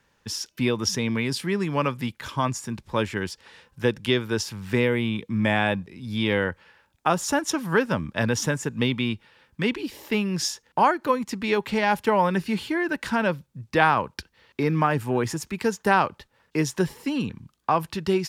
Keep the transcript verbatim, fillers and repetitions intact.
feel the same way. It's really one of the constant pleasures that give this very mad year a sense of rhythm and a sense that maybe maybe things are going to be okay after all. And if you hear the kind of doubt in my voice, it's because doubt is the theme of today's